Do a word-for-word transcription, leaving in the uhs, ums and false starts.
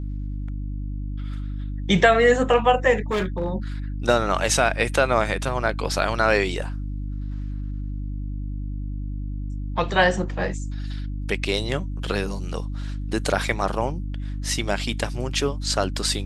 Y también es otra parte del cuerpo. No, no, no, esa, esta no es, esta es una cosa, es una bebida. Otra vez, otra vez. Pequeño, redondo, de traje marrón. Si me agitas mucho, salto sin